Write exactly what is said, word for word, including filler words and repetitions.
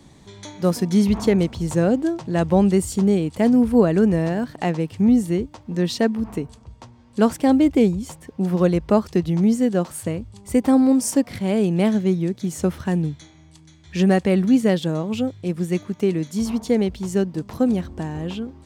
Dans ce dix-huitième épisode, la bande dessinée est à nouveau à l'honneur avec Musée de Chabouté. Lorsqu'un bédéiste ouvre les portes du musée d'Orsay, c'est un monde secret et merveilleux qui s'offre à nous. Je m'appelle Louisa Georges et vous écoutez le dix-huitième épisode de Première Page,